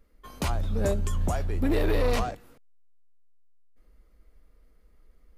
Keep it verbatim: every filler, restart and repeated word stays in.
Bye. Bye, baby. Bye.